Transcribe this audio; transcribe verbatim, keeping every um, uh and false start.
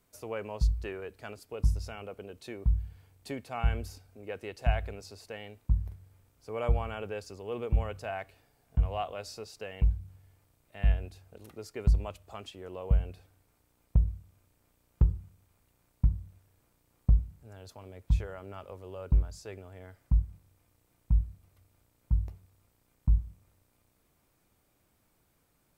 That's the way most do. It kind of splits the sound up into two, two times. You get the attack and the sustain. So what I want out of this is a little bit more attack and a lot less sustain. And this gives us a much punchier low end. And then I just want to make sure I'm not overloading my signal here.